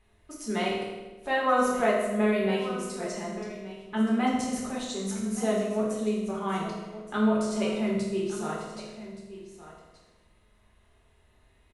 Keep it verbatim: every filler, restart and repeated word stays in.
to make, farewell spreads merry-makings to attend, and momentous questions concerning what to leave behind and what to take home to be decided.